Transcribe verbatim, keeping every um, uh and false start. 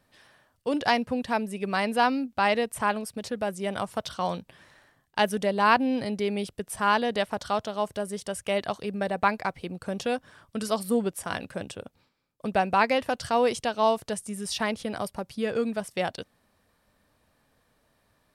Und einen Punkt haben sie gemeinsam, beide Zahlungsmittel basieren auf Vertrauen. Also der Laden, in dem ich bezahle, der vertraut darauf, dass ich das Geld auch eben bei der Bank abheben könnte und es auch so bezahlen könnte. Und beim Bargeld vertraue ich darauf, dass dieses Scheinchen aus Papier irgendwas wert ist.